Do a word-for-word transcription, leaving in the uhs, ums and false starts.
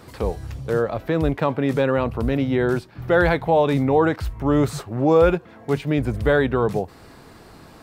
So they're a Finland company, been around for many years. Very high quality Nordic spruce wood, which means it's very durable.